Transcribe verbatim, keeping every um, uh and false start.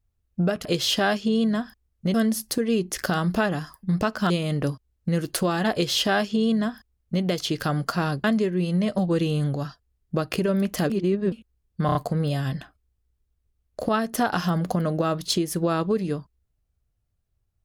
Bata eshaaha ina Nelson Street Kampala mpaka Rugendo nirutwara eshaaha ina n'edakiika mukaaga kandi rwine oburingwa bwa kilomita abiri makumi ana. Kwata aha mukono gwa bukiizi bwa buryo